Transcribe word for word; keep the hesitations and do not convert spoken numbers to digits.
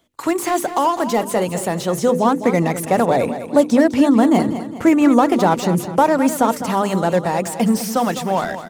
Quince has all the jet-setting essentials you'll want for your next getaway, like European linen, premium luggage options, buttery soft Italian leather bags, and so much more.